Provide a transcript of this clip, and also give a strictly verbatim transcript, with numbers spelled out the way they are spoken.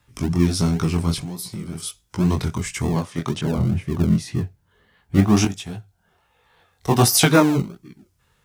Próbuję zaangażować mocniej we wspólnotę Kościoła, w jego działalność, w jego misję, w jego życie. To dostrzegam